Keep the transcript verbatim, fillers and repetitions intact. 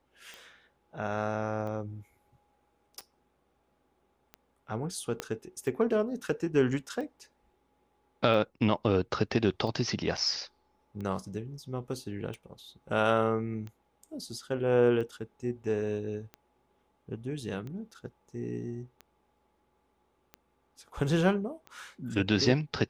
Euh, à moins que ce soit traité. C'était quoi le dernier? Traité de l'Utrecht? Euh, non, euh, traité de Tordesillas. Non, c'est définitivement pas celui-là, je pense. Euh, ah, ce serait le, le traité de... Le deuxième, le traité... C'est quoi déjà le nom? Le Traité... deuxième, trai-